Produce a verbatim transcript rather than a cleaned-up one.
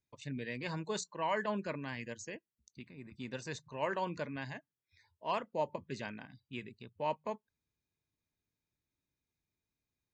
Option मिलेंगे। हमको scroll down करना है इधर से, ठीक है, ये देखिए इधर से स्क्रॉल डाउन करना है और पॉपअप पे जाना है। ये देखिए पॉपअप